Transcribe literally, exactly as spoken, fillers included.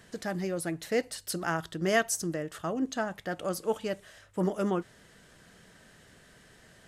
Dann haben wir Sankt Fett zum achten März, zum Weltfrauentag. Das ist auch jetzt, wo wir immer